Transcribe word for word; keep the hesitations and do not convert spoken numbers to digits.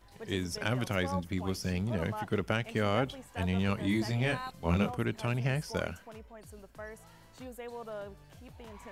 is advertising to people saying, you know, if you've got a backyard and you're not using it, why not put a tiny house there? She was able to keep the